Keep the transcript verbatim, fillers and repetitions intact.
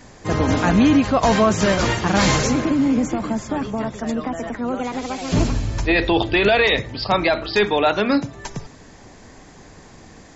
Amerika ovozi radio sohasida axborot kommunikatsiya texnologiyalarini rivojlantirish. E, to'xtanglar, biz ham gapirsak bo'ladimi?